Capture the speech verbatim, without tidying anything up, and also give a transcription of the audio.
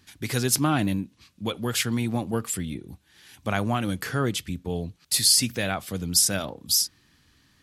because it's mine, and what works for me won't work for you. But I want to encourage people to seek that out for themselves.